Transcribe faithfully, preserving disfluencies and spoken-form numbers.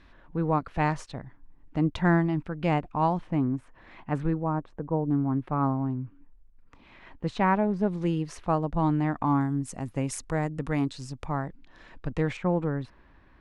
We walk faster, then turn and forget all things as we watch the golden one following. The shadows of leaves fall upon their arms as they spread the branches apart, but their shoulders